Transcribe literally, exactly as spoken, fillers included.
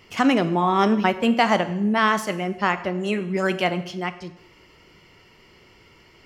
Becoming a mom, I think that had a massive impact on me really getting connected